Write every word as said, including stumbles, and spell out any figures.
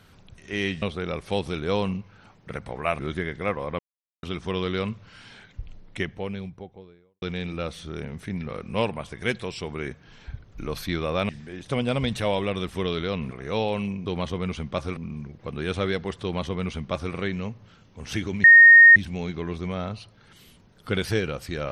eh, del Alfoz de León, repoblar. Yo decía que, claro, ahora es el Fuero de León, que pone un poco de orden en las, en fin, normas, decretos sobre los ciudadanos. Esta mañana me he hinchado a hablar del Fuero de León. León, más o menos en paz, el, cuando ya se había puesto más o menos en paz el reino, consigo mismo y con los demás, crecer hacia